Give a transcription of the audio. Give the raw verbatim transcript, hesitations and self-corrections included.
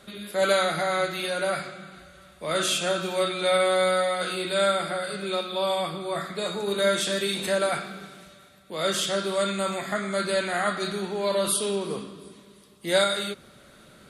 فلا هادي له وأشهد أن لا إله إلا الله وحده لا شريك له وأشهد أن محمدًا عبده ورسوله يا أيها